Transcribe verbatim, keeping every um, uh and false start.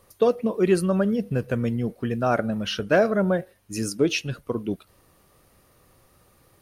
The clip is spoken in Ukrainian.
Істотно урізноманітнити меню кулінарними шедеврами зі звичних продуктів.